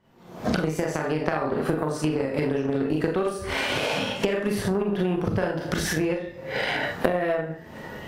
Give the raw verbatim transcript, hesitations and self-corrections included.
A licença ambiental foi conseguida em dois mil e catorze. Era por isso muito importante perceber uh,